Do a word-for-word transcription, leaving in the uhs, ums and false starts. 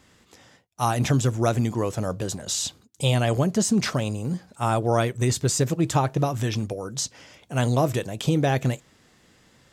uh, in terms of revenue growth in our business. And I went to some training uh, where I they specifically talked about vision boards, and I loved it. And I came back and I